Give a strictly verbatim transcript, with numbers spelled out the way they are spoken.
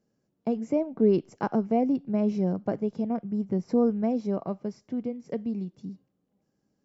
exam grades are a valid measure but they cannot be the sole measure of a student's ability